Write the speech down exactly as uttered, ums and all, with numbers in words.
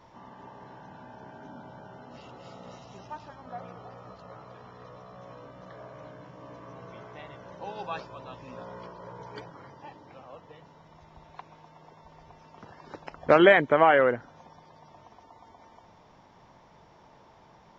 Oh, vai se botar assim. Rallenta, vai ora.